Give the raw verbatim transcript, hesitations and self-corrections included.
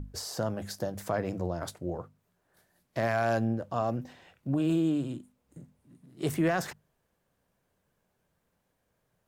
some extent, fighting the last war. And um, we, if you ask